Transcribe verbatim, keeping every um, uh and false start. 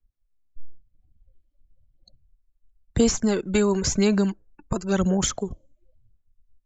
песня белым снегом под гармошку